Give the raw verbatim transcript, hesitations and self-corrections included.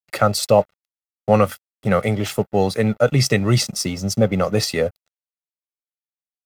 can't stop one of, you know, English football's, in at least in recent seasons, maybe not this year,